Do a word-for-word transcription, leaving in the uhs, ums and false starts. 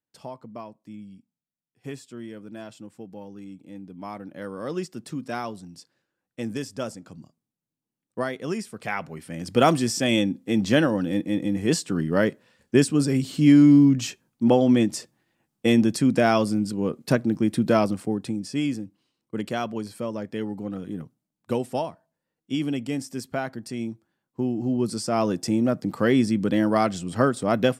talk about the history of the National Football League in the modern era, or at least the two thousands, and this doesn't come up, right? At least for Cowboy fans. But I'm just saying in general, in, in, in history, right? This was a huge moment in the two thousands, well, technically two thousand fourteen season, where the Cowboys felt like they were going to, you know, go far, even against this Packer team, who who was a solid team, nothing crazy, but Aaron Rodgers was hurt, so I definitely